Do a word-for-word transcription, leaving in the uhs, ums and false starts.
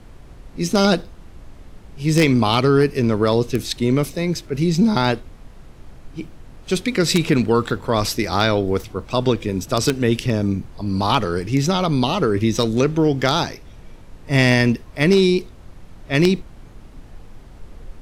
he's not, he's a moderate in the relative scheme of things, but he's not, he, just because he can work across the aisle with Republicans doesn't make him a moderate. He's not a moderate. He's a liberal guy. And any, any